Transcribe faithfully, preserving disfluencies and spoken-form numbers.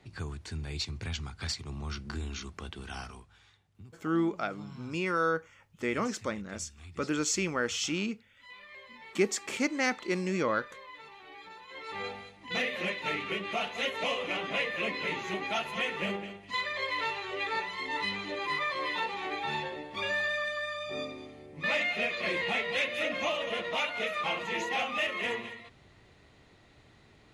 Căutând aici în preajma casei lui Moș Gânju Păduraru. Through a mirror, they don't explain this, but there's a scene where she gets kidnapped in New York.